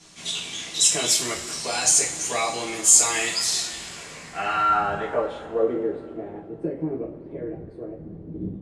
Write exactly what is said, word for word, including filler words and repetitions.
This comes from a classic problem in science. Uh, they call it Schrodinger's cat. It's a kind of a paradox, right?